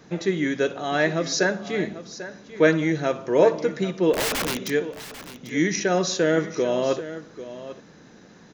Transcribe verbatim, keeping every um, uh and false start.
to you that I have sent you. When you have brought the people out of Egypt, you shall serve God